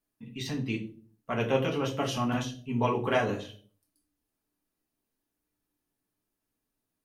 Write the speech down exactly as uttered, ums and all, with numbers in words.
i sentit per a totes les persones involucrades.